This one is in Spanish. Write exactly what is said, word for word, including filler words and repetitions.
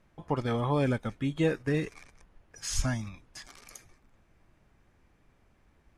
por debajo de la capilla de St.